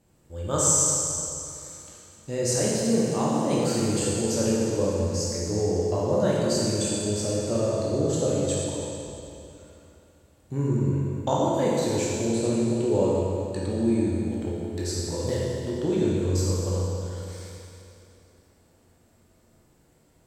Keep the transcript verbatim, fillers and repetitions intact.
思います。えー、最近合わない薬を処方されることがあるんですけど、合わない薬を処方されたらどうしたらいいでしょうか。うん合わない薬を処方されることはってどういうことですかね。 ど, どういうニュアンスなのかな。